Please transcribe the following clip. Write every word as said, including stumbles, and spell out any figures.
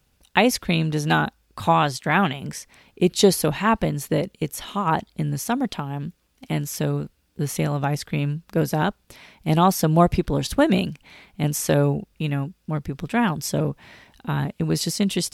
Ice cream does not cause drownings. It just so happens that it's hot in the summertime, and so the sale of ice cream goes up, and also more people are swimming, and so, you know, more people drown. So uh, it was just interesting